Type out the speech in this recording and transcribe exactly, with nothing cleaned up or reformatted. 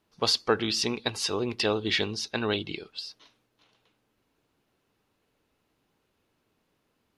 was producing and selling televisions and radios.